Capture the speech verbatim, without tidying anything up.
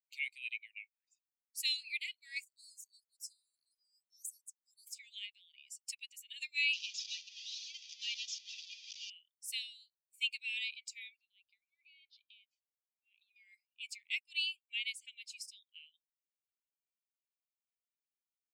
calculating your net worth. So your net worth is equal to your assets minus your liabilities. To put this another way, it's what you own minus what you owe. So think about it in terms of like your mortgage. If uh, your it's your equity minus how much you still owe.